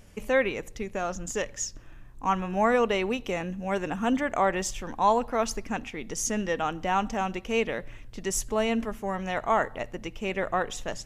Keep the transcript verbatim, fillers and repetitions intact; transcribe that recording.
May thirtieth, two thousand six. On Memorial Day weekend, more than one hundred artists from all across the country descended on downtown Decatur to display and perform their art at the Decatur Arts Festival.